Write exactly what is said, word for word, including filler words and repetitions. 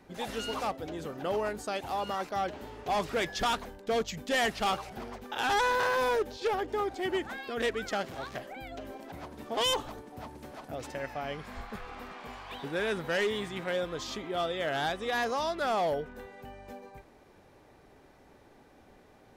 He did just look up, and these are nowhere in sight. Oh my god. Oh great, Chuck! Don't you dare, Chuck! Ah, Chuck! Don't hit me! Don't hit me, Chuck! Okay. Oh, that was terrifying. Because it is very easy for them to shoot you out of the air, as you guys all know.